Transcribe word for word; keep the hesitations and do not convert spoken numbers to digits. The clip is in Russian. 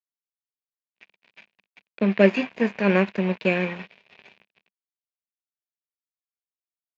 Композиция астронавтом океана.